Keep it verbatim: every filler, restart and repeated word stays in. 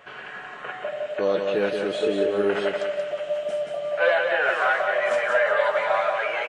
Broadcast receiver.